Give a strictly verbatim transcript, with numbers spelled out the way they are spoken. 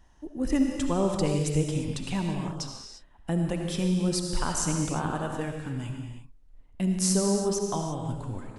Within twelve days they came to Camelot, and the king was passing glad of their coming, and so was all the court.